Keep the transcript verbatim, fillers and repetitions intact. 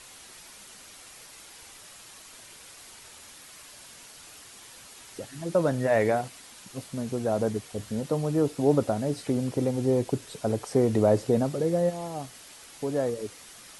Channel तो बन जाएगा, उसमें कुछ ज़्यादा दिक्कत नहीं है। तो मुझे उस वो बताना, स्ट्रीम के लिए मुझे कुछ अलग से डिवाइस लेना पड़ेगा या हो जाएगा?